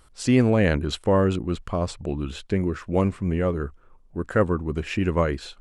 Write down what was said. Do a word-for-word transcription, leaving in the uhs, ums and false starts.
Sea and land, as far as it was possible to distinguish one from the other, were covered with a sheet of ice.